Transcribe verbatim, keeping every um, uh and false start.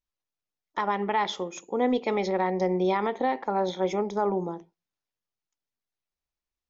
Avantbraços una mica més grans en diàmetre que les regions de l'húmer.